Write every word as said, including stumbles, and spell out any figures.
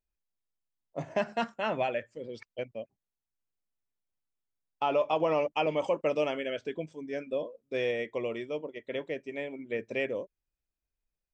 Vale, pues estupendo. A lo, ah, bueno, a lo mejor, perdona, mira, me estoy confundiendo de colorido porque creo que tiene un letrero.